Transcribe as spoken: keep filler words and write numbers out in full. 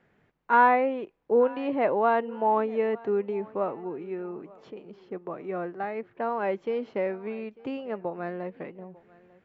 I only had one more year to live. What would you change about your life now? I change everything about my life right now.